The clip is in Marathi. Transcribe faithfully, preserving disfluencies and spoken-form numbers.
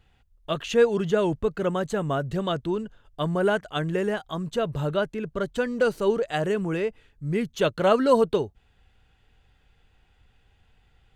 अक्षय ऊर्जा उपक्रमाच्या माध्यमातून अंमलात आणलेल्या आमच्या भागातील प्रचंड सौर अॅरेमुळे मी चक्रावलो होतो.